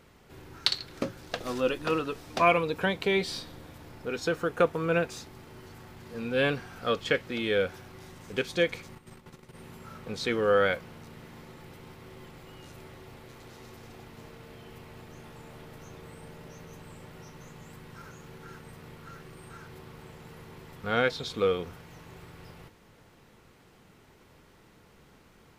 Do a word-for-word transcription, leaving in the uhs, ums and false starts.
I'll let it go to the bottom of the crankcase, let it sit for a couple minutes, and then I'll check the, uh, the dipstick and see where we're at. Nice and slow.